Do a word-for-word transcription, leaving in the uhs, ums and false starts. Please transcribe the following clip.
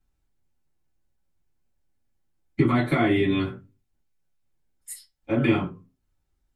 que vai cair, né? É mesmo.